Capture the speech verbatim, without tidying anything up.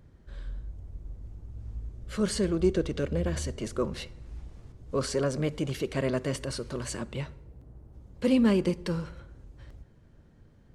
Forse l'udito ti tornerà se ti sgonfi. O se la smetti di ficcare la testa sotto la sabbia. Prima hai detto